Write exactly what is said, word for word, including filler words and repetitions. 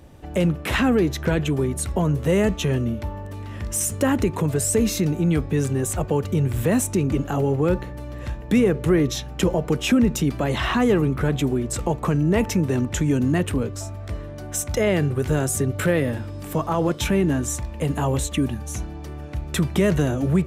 Encourage graduates on their journey. Start a conversation in your business about investing in our work. Be a bridge to opportunity by hiring graduates or connecting them to your networks. Stand with us in prayer for our trainers and our students. Together, we